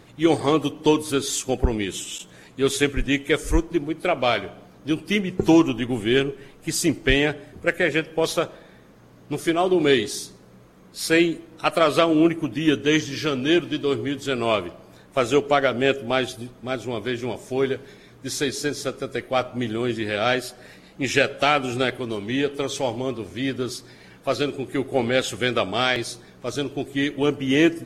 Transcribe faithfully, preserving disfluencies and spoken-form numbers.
e honrando todos esses compromissos. E eu sempre digo que é fruto de muito trabalho, de um time todo de governo que se empenha para que a gente possa, no final do mês, sem atrasar um único dia, desde janeiro de dois mil e dezenove, fazer o pagamento, mais, mais uma vez, de uma folha de seiscentos e setenta e quatro milhões de reais, injetados na economia, transformando vidas, fazendo com que o comércio venda mais, fazendo com que o ambiente